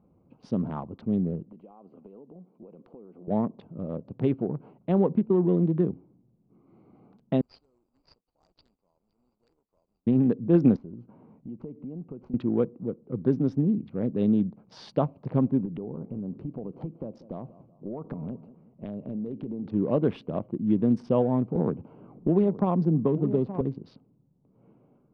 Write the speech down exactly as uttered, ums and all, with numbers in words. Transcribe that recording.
somehow between the, the jobs available, what employers want uh, to pay for, and what people are willing to do. And so these supply chain problems and these labor problems mean that businesses, you take the inputs into what, what a business needs, right? They need stuff to come through the door, and then people to take that stuff, work on it, and, and make it into other stuff that you then sell on forward. Well, we have problems in both of those places.